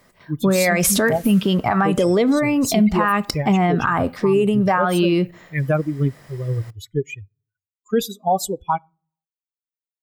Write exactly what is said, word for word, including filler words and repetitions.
where I start thinking, am I delivering impact? Am I creating value? And that'll be linked below in the description. Chris is also a podcast